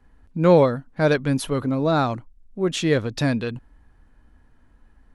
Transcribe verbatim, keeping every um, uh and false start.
Nor, had it been spoken aloud, would she have attended.